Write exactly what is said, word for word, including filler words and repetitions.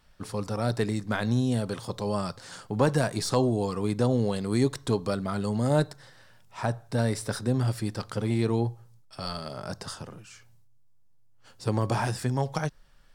الفولدرات اللي معنية بالخطوات، وبدأ يصور ويدون ويكتب المعلومات حتى يستخدمها في تقريره التخرج. ثم بحث في موقع